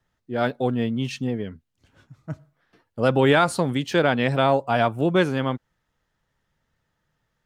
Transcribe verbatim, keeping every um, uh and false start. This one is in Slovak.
ja o nej nič neviem. Lebo ja som Witchera nehral a ja vôbec nemám